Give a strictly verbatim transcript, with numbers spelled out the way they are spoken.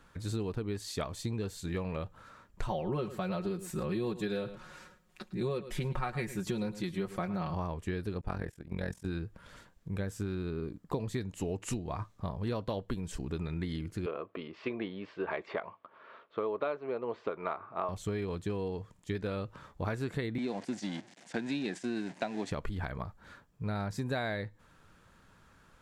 就是我特别小心的使用了讨论烦恼这个词哦，因为我觉得如果听 Podcast 就能解决烦恼的话，我觉得这个 Podcast 应该是应该是贡献卓著啊，哦，药到病除的能力，这个比心理医师还强。所以我当然是没有那么神啦啊，所以我就觉得我还是可以利用自己曾经也是当过小屁孩嘛，那现在